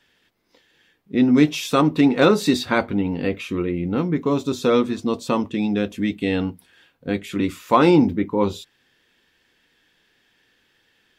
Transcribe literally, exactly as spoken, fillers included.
in which something else is happening actually, you know, because the self is not something that we can actually find, because